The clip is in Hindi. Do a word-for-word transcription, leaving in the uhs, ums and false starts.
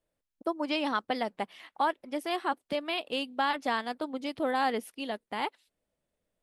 तो मुझे यहाँ पर लगता है। और जैसे हफ्ते में एक बार जाना तो मुझे थोड़ा रिस्की लगता है।